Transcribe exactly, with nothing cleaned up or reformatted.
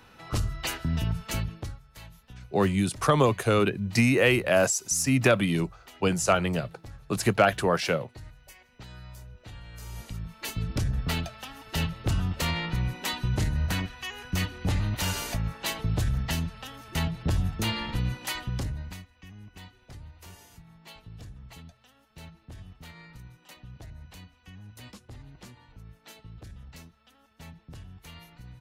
Or use promo code D A S C W when signing up. Let's get back to our show.